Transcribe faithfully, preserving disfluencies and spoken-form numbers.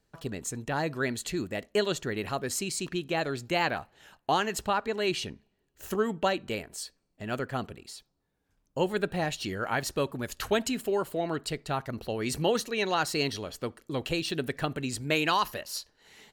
documents and diagrams, too, that illustrated how the C C P gathers data on its population through ByteDance and other companies. Over the past year, I've spoken with twenty-four former TikTok employees, mostly in Los Angeles, the location of the company's main office.